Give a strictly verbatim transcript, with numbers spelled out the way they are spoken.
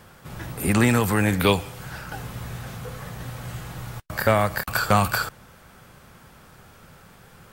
He'd lean over and he'd go, cock, cock.